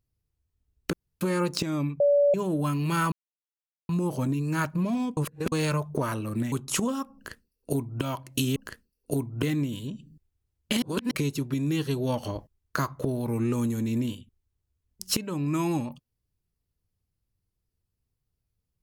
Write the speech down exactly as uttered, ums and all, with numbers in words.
Twero cam yo wang ma moko ni ngat mo twero kwalone ocwak odok ik odeni en keco biniki woko ka kuro lonyo nini ci dong nongo